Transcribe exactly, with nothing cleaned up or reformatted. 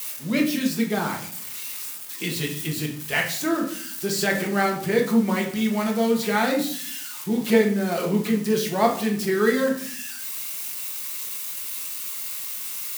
Which is the guy? Is it is it Dexter, the second round pick, who might be one of those guys who can uh, who can disrupt interior?